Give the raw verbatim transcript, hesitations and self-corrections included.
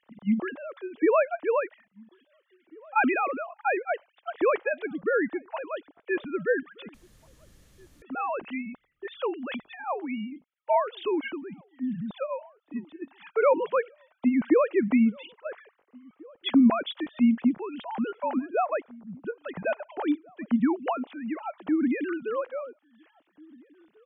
You were there. I feel like, I feel like, I mean, I don't know. I, I, I feel like that's a very good point. Like, this is a very particular technology. It's so late to how we are socially. So, it's, but almost like, do you feel like it'd be like too much to see people just on their phone? Is that like, like is that the point? Like, you do it once and you don't have to do it again, or is there like a